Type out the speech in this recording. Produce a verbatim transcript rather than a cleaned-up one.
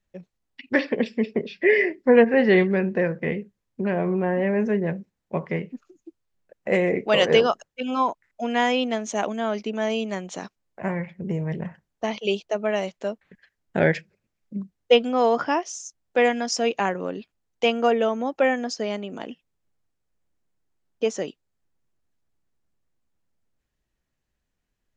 Pero eso yo inventé, ok. No, nadie me enseñó. Ok. Eh, co- Bueno, eh, tengo, tengo una adivinanza, una última adivinanza. a ver, dímela. ¿Estás lista para esto? A ver. Tengo hojas, pero no soy árbol. Tengo lomo, pero no soy animal. ¿Qué soy?